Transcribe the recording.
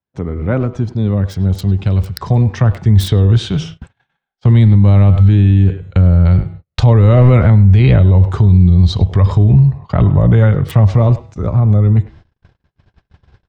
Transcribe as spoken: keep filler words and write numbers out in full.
eller relativt ny verksamhet som vi kallar för contracting services. Som innebär att vi eh, tar över en del av kundens operation själva. Det är, framförallt handlar det mycket